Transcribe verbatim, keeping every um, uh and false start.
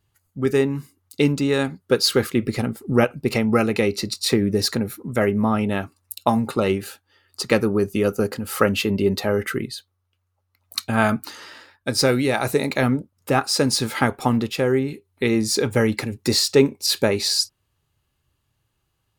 within India, but swiftly became re- became relegated to this kind of very minor enclave, together with the other kind of French Indian territories. Um, and so, yeah, I think um, that sense of how Pondicherry is a very kind of distinct space